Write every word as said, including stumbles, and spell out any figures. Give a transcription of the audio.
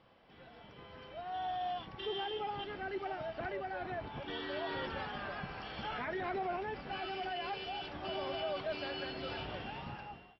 गाड़ी बढ़ा आगे, गाड़ी बढ़ा, गाड़ी बढ़ा आगे, गाड़ी आगे बढ़ाना, आगे बढ़ा यार।